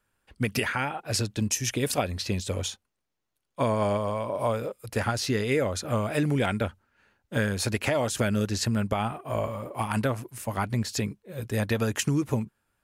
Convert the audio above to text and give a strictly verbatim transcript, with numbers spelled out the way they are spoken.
Men det har altså den tyske efterretningstjeneste også. Og, og det har C I A også, og alle mulige andre. Så det kan også være noget, det er simpelthen bare, og, og andre forretningsting. Det har, det har været et knudepunkt